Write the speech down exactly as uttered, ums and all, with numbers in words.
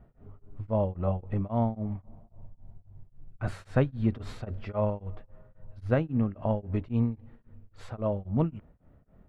والا امام از سید السجاد زین العابدین سلام الله